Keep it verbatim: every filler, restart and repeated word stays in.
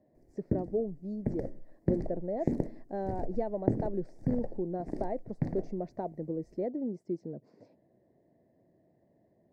в цифровом виде в интернет. Я вам оставлю ссылку на сайт, просто это очень масштабное было исследование, действительно.